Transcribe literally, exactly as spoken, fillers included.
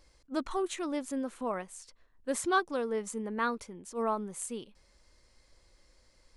The poacher lives in the forest, the smuggler lives in the mountains or on the sea.